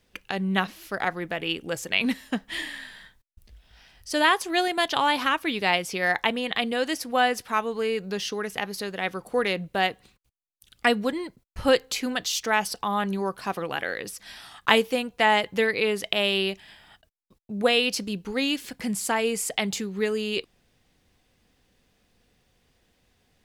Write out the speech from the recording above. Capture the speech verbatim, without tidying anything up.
enough for everybody listening. So that's really much all I have for you guys here. I mean, I know this was probably the shortest episode that I've recorded, but I wouldn't put too much stress on your cover letters. I think that there is a way to be brief, concise, and to really